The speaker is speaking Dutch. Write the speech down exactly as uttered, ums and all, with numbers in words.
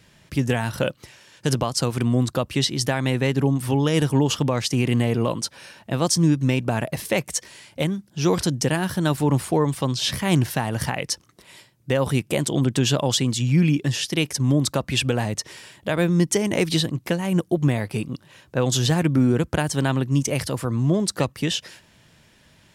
dragen. Het debat over de mondkapjes is daarmee wederom volledig losgebarsten hier in Nederland. En wat is nu het meetbare effect? En zorgt het dragen nou voor een vorm van schijnveiligheid? België kent ondertussen al sinds juli een strikt mondkapjesbeleid. Daarbij meteen eventjes een kleine opmerking. Bij onze zuidenburen praten we namelijk niet echt over mondkapjes,